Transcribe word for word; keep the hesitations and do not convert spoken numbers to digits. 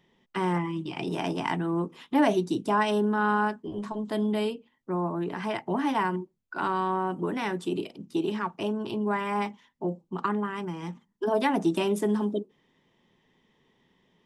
À, dạ, dạ, dạ, được. Nếu vậy thì chị cho em ờ, thông tin đi. Rồi hay là ủa hay là ờ, bữa nào chị đi, chị đi học em em qua. Ủa, mà online mà. Thôi chắc là chị cho em xin thông tin.